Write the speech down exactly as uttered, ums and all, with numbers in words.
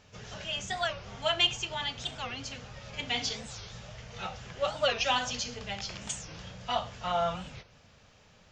Okay, so like, what makes you want to keep going to conventions? Oh. What, what draws you to conventions? Oh, um...